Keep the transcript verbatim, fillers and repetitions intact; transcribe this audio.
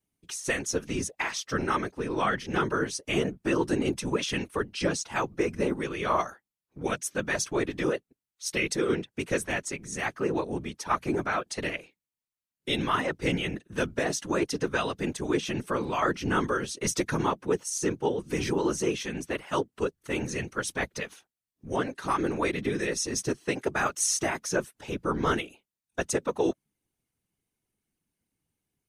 make sense of these astronomically large numbers and build an intuition for just how big they really are. What's the best way to do it? Stay tuned, because that's exactly what we'll be talking about today. In my opinion, the best way to develop intuition for large numbers is to come up with simple visualizations that help put things in perspective. One common way to do this is to think about stacks of paper money. A typical